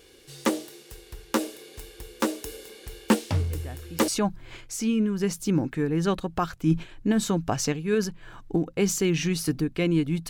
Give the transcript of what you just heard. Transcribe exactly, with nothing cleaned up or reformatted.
Si nous estimons que les autres parties ne sont pas sérieuses ou essaient juste de gagner du